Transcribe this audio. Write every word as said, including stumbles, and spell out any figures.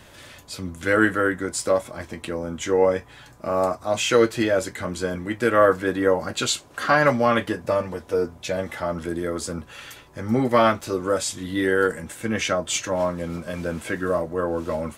Some very, very good stuff I think you'll enjoy. Uh, I'll show it to you as it comes in. We did our video. I just kind of want to get done with the Gen Con videos and, and move on to the rest of the year and finish out strong and, and then figure out where we're going